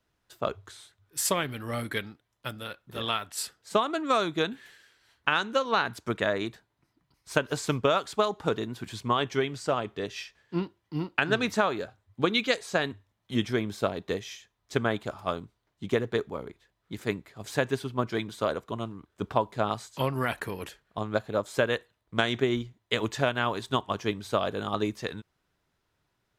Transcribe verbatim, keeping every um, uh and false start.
folks. Simon Rogan and the, the yeah. lads. Simon Rogan and the Lads Brigade sent us some Berkswell puddings, which was my dream side dish. Mm, mm, and let mm. me tell you, when you get sent your dream side dish to make at home, you get a bit worried. You think, I've said this was my dream side. I've gone on the podcast. On record. On record, I've said it. Maybe it'll turn out it's not my dream side and I'll eat it. And